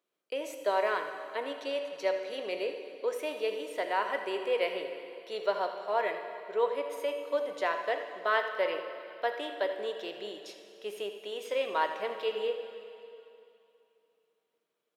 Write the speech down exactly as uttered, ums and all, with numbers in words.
इस दौरान अनिकेत जब भी मिले उसे यही सलाह देते रहे कि वह फौरन रोहित से खुद जाकर बात करे, पति पत्नी के बीच किसी तीसरे माध्यम के लिए